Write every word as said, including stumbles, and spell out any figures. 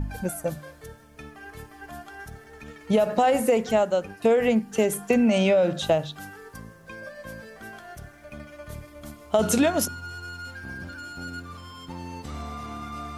mısın? Yapay zekada Turing testi neyi ölçer? Hatırlıyor musun?